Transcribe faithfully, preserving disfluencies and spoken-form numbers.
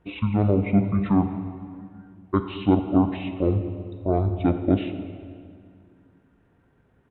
season also featured excerpts from Frank Zappa's